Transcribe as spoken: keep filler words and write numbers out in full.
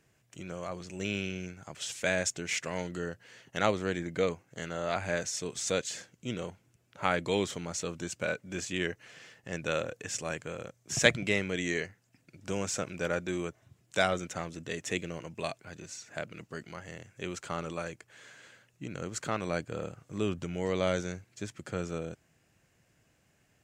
You know, I was lean, I was faster, stronger, and I was ready to go. And uh, I had so such, you know, high goals for myself this past, this year. And uh, it's like a second game of the year, doing something that I do a thousand times a day, taking on a block. I just happened to break my hand. It was kind of like, you know, it was kind of like a, a little demoralizing just because uh,